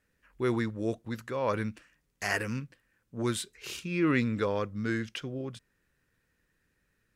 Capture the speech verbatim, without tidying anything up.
where we walk with God. And Adam was hearing God move towards